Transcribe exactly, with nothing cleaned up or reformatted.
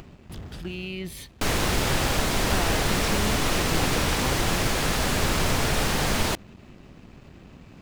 Please uh, continue.